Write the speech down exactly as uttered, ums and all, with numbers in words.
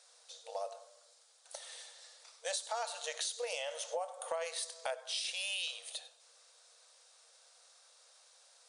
blood. This passage explains what Christ achieved.